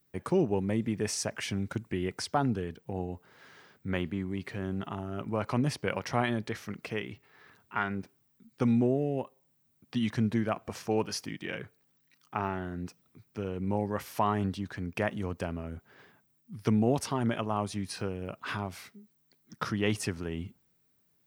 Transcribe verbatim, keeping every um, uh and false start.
cool, well, maybe this section could be expanded, or maybe we can uh, work on this bit or try it in a different key. And the more that you can do that before the studio, and the more refined you can get your demo, the more time it allows you to have creatively